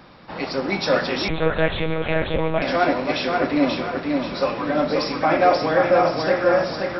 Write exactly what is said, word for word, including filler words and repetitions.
It's a recharge issue. Electronic issue. So we're going to basically find out where the sticker is.